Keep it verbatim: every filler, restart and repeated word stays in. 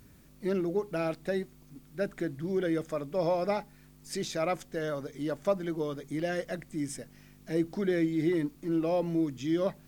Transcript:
in lagu dhaartay dadka duulaya fardahooda si sharafteeda iyo fadligooda ilaahay agtiisa ay ku leeyihiin in loo muujiyo